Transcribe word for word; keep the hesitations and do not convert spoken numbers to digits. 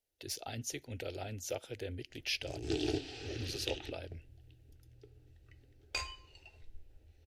Das ist einzig und allein Sache der Mitgliedstaaten und muss es auch bleiben.